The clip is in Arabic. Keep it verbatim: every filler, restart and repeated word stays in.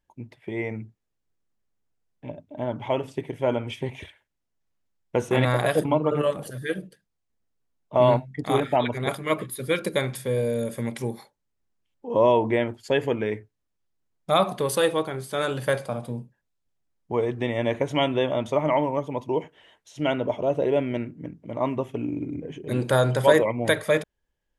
كنت فين؟ انا بحاول افتكر فعلا، مش فاكر. بس يعني كان انا اخر اخر مره كانت. مره سافرت. اه، امم ممكن اه تقول انت عن هقول لك، انا مطروح. اخر مره كنت سافرت كانت في في مطروح. واو جامد، كنت صيف ولا ايه؟ اه كنت بصيف، اه كان السنه اللي فاتت على طول. وايه الدنيا؟ انا كان اسمع ان دايما، انا بصراحه انا عمري ما رحت مطروح، بس اسمع ان بحرها تقريبا من من من انظف ال- انت انت الشواطئ عموما. فايتك فايتك